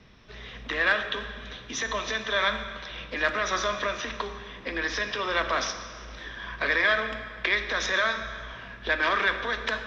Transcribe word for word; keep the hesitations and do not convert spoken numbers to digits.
del Alto y se concentrarán en la Plaza San Francisco, en el centro de La Paz. Agregaron que esta será la mejor respuesta